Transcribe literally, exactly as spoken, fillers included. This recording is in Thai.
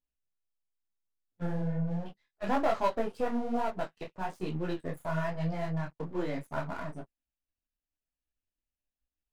อืมแต่ถ้าเกิดเขาไปเข้มงวดแบบเก็บภาษีบุหรี่ไฟฟ้าเนี่ยในอนาคตบุหรี่ไฟฟ้าก็อาจจะ